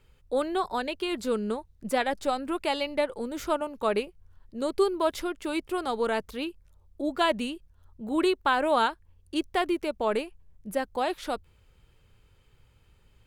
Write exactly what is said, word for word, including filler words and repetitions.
অন্য অনেকের জন্য, যারা চন্দ্র ক্যালেন্ডার অনুসরণ করে, নতুন বছর চৈত্র নবরাত্রি, উগাদি, গুড়ি পাড়ওয়া ইত্যাদিতে পড়ে, যা কয়েক সপ্তাহ পরে।